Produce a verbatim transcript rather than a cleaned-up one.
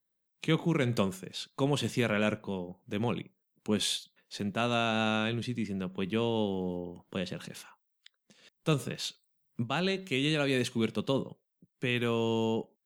¿Qué ocurre entonces? ¿Cómo se cierra el arco de Molly? Pues sentada en un sitio diciendo, pues yo voy a ser jefa. Entonces, vale que ella ya lo había descubierto todo, pero